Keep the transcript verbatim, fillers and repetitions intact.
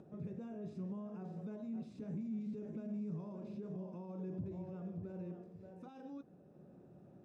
پدر شما اولین شهید بنی هاشم و آل پیغمبره. فرمود